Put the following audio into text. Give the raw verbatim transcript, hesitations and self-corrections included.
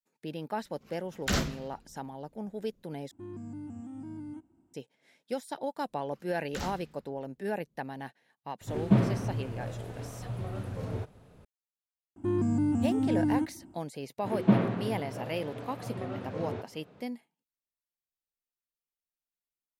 Pidin kasvot peruslukemilla samalla kun huvittuneisuus, jossa okapallo pyörii aavikkotuolen pyörittämänä absoluuttisessa hiljaisuudessa. Henkilö X on siis pahoittanut mielensä reilut kaksikymmentä vuotta sitten